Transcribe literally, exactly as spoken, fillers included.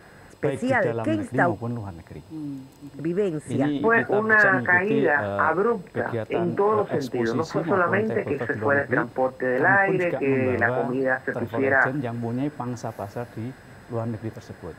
especial. ¿Qué instauró? Vivencia. Fue una caída abrupta en todos los sentidos. No fue solamente que se fuera el transporte del aire, que la comida se pusiera